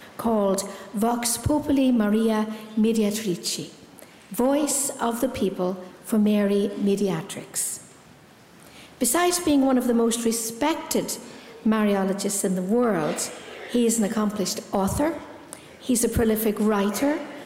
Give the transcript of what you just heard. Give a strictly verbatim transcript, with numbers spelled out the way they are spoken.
called Vox Populi Maria Mediatrice, Voice of the People for Mary Mediatrix. Besides being one of the most respected Mariologists in the world, he is an accomplished author, he's a prolific writer,